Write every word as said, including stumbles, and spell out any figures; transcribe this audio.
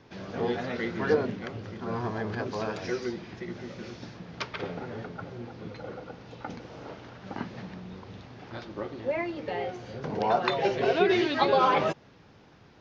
Well, we're good. I don't know how many we have left. Everybody take a picture. Hasn't broken yet. Where are you guys? A lot. I don't even know. A lot.